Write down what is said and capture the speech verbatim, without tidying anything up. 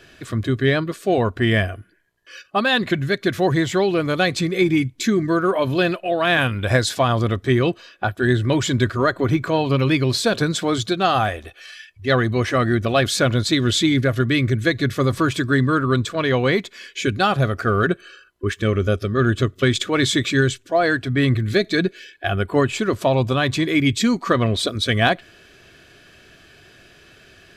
from two p m to four p m A man convicted for his role in the nineteen eighty-two murder of Lynn Orand has filed an appeal after his motion to correct what he called an illegal sentence was denied. Gary Bush argued the life sentence he received after being convicted for the first-degree murder in two thousand eight should not have occurred. Bush noted that the murder took place twenty-six years prior to being convicted, and the court should have followed the nineteen eighty-two Criminal Sentencing Act.